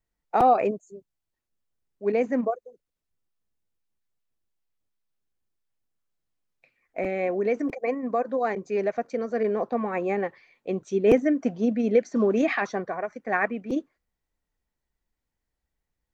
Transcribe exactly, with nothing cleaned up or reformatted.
اه انت، ولازم برضو آه ولازم كمان برضو انت لفتي نظري لنقطة معينة. انت لازم تجيبي لبس مريح عشان تعرفي تلعبي بيه.